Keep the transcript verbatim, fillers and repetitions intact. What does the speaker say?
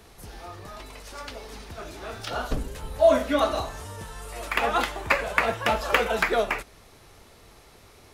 어, 기억 왔다. 다 시켜, 다 시켜.